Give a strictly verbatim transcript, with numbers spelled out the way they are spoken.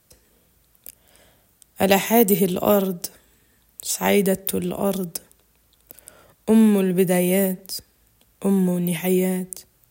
على هذه الأرض سعيدة الأرض، أم البدايات أم النهايات.